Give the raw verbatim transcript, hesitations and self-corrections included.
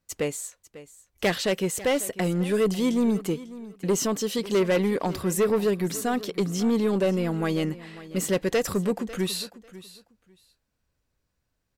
espèces. Car chaque espèce a une durée de vie limitée. Les scientifiques l'évaluent entre zéro virgule cinq et dix millions d'années en moyenne, mais cela peut être beaucoup plus.